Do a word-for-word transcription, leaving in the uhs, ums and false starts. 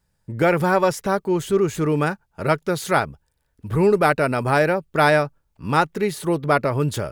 गर्भावस्थाको सुरु सुरुमा रक्तस्राव भ्रूणबाट नभएर प्रायः मातृ स्रोतबाट हुन्छ।